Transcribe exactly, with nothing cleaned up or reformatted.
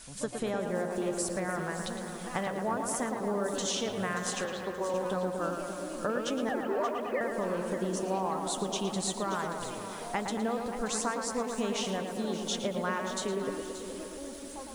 the failure of the experiment, and at once sent word to shipmasters the world over, urging them to look carefully for these logs which he described, and to note the precise location of each in latitude